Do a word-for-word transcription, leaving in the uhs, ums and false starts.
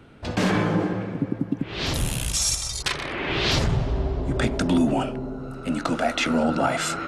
You pick the blue one, and you go back to your old life.